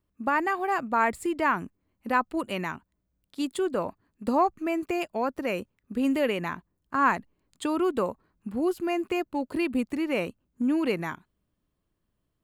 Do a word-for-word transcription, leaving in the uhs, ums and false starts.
ᱵᱟᱱᱟ ᱦᱚᱲᱟᱜ ᱵᱟᱹᱲᱥᱤ ᱰᱟᱝ ᱨᱟᱹᱯᱩᱫ ᱮᱱᱟ, ᱠᱤᱪᱩ ᱫᱚ ᱫᱷᱚᱯ ᱢᱮᱱᱛᱮ ᱚᱛ ᱨᱮᱭ ᱵᱷᱤᱸᱫᱟᱹᱲ ᱮᱱᱟ ᱟᱨ ᱪᱳᱨᱩ ᱫᱚ ᱵᱷᱩᱥ ᱢᱮᱱᱛᱮ ᱯᱩᱠᱷᱨᱤ ᱵᱷᱤᱛᱨᱤ ᱨᱮᱭ ᱧᱩᱨ ᱮᱱᱟ ᱾